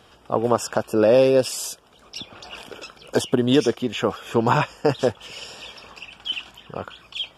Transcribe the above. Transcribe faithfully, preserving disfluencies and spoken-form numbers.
algumas catileias. Espremido aqui, deixa eu filmar.